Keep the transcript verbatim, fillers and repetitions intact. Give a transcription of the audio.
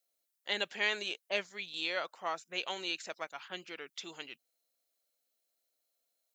And apparently every year across they only accept like a hundred or two hundred.